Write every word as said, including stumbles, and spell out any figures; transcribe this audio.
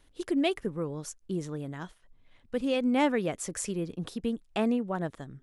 He could make the rules easily enough, but he had never yet succeeded in keeping any one of them.